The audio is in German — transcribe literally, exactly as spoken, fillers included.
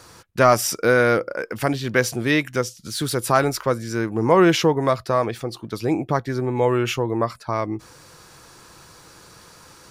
Das äh, fand ich den besten Weg, dass Suicide Silence quasi diese Memorial-Show gemacht haben. Ich fand es gut, dass Linkin Park diese Memorial-Show gemacht haben.